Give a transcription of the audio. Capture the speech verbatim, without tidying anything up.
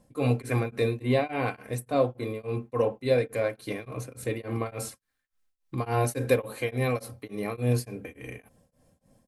como que se mantendría esta opinión propia de cada quien, o sea, sería más, más heterogénea las opiniones entre,